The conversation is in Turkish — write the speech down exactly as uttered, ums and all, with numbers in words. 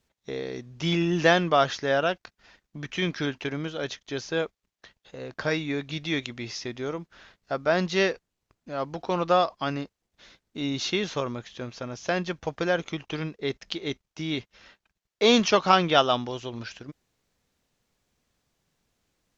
E, dilden başlayarak bütün kültürümüz açıkçası e, kayıyor, gidiyor gibi hissediyorum. Ya bence ya bu konuda hani e, şeyi sormak istiyorum sana. Sence popüler kültürün etki ettiği en çok hangi alan bozulmuştur?